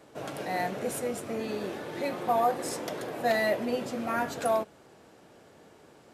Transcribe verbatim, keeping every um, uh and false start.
Um, this is the poo pods for medium large dogs.